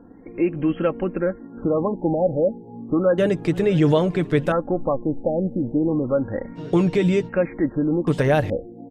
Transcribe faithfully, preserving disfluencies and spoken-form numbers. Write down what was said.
एक दूसरा पुत्र श्रवण कुमार है जो न जाने कितने युवाओं के पिता को पाकिस्तान की जेलों में बंद है, उनके लिए कष्ट झेलने को तैयार है।